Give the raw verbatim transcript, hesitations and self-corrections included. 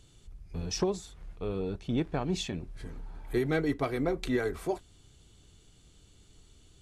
euh, chose euh, qui est permise chez nous. Et même, il paraît même qu'il y a une forte